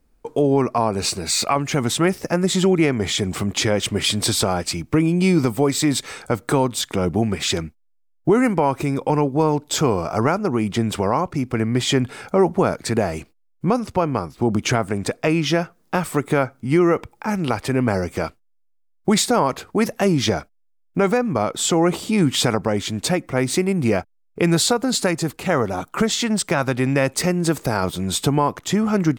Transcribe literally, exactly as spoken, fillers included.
All our listeners, I'm Trevor Smith, and this is Audio Mission from Church Mission Society, bringing you the voices of God's global mission. We're embarking on a world tour around the regions where our people in mission are at work today. Month by month, we'll be travelling to Asia, Africa, Europe, and Latin America. We start with Asia. November saw a huge celebration take place in India. In the southern state of Kerala, Christians gathered in their tens of thousands to mark two hundred